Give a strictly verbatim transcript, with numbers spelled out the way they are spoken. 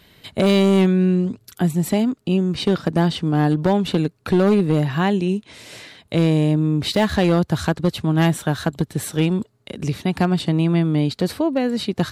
אז נסיים עם שיר חדש מהאלבום של קלוי והלי, שתי אחיות, אחת בת שמונה עשרה, אחת בת עשרים, לפני כמה שנים הם השתתפו באיזושהי תחרות,